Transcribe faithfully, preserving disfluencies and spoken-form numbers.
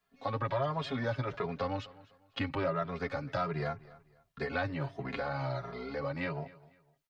Cuando preparábamos el viaje nos preguntamos quién puede hablarnos de Cantabria, del año jubilar lebaniego,